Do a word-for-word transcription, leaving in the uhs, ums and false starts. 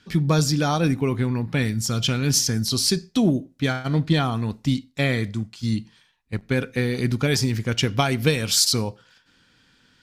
più basilare di quello che uno pensa, cioè nel senso, se tu piano piano ti educhi, e per e educare significa, cioè vai verso